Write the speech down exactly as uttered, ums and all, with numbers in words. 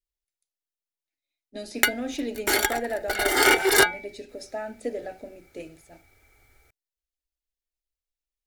Non si conosce l'identità della donna uccisa né le circostanze della committenza.